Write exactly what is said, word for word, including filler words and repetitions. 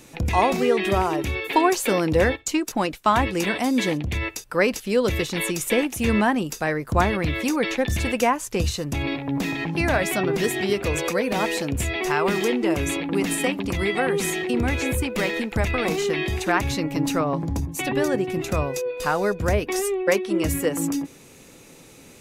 All-wheel drive, four-cylinder, two point five liter engine. Great fuel efficiency saves you money by requiring fewer trips to the gas station. Here are some of this vehicle's great options: power windows with safety reverse, emergency braking preparation, traction control, stability control, power brakes, braking assist,